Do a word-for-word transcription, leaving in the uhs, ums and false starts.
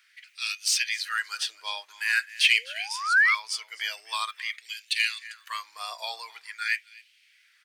Uh, the city's very much involved in that. The chamber is as well. So, going to be a lot of people in town from uh, all over the United